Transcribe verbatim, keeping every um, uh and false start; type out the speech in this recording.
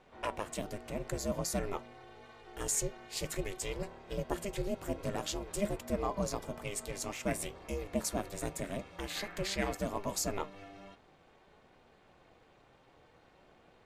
à partir de quelques euros seulement. Ainsi, chez Tributil, les particuliers prêtent de l'argent directement aux entreprises qu'ils ont choisies et ils perçoivent des intérêts à chaque échéance de remboursement.